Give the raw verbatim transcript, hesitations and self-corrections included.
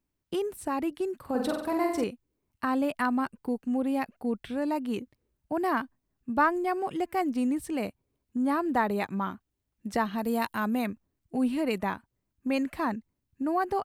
ᱤᱧ ᱥᱟᱹᱨᱤᱜᱤᱧ ᱠᱷᱚᱡᱚᱜ ᱠᱟᱱᱟ ᱡᱮ ᱟᱞᱮ ᱟᱢᱟᱜ ᱠᱩᱠᱢᱩ ᱨᱮᱭᱟᱜ ᱠᱩᱴᱨᱟᱹ ᱞᱟᱹᱜᱤᱫ ᱚᱱᱟ ᱵᱟᱝ ᱧᱟᱢᱚᱜ ᱞᱮᱠᱟᱱ ᱡᱤᱱᱤᱥ ᱞᱮ ᱧᱟᱢ ᱫᱟᱲᱮᱭᱟᱜ ᱢᱟ ᱡᱟᱦᱟᱸ ᱨᱮᱭᱟᱜ ᱟᱢᱮᱢ ᱩᱭᱦᱟᱹᱨ ᱮᱫᱟ, ᱢᱮᱱᱠᱷᱟᱱ ᱱᱚᱶᱟ ᱫᱚ